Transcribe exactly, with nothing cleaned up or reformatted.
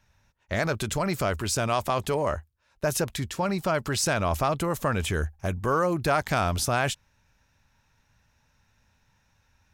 And up to twenty-five percent off outdoor. That's up to twenty-five percent off outdoor furniture at burrow dot com slash